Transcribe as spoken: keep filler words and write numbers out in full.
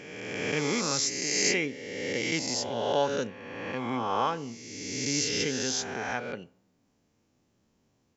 It is important these changes to happen.